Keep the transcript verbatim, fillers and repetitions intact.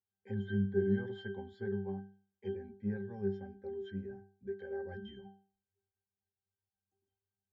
En su interior se conserva el entierro de Santa Lucía de Caravaggio.